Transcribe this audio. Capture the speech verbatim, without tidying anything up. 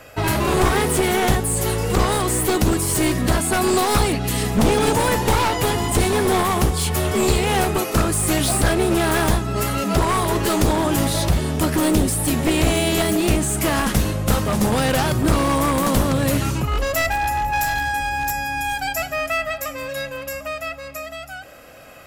Молодец, просто будь всегда со мной. Милый мой папа, день и ночь небо просишь за меня. Бога молишь, поклонюсь тебе я низко, папа мой родной.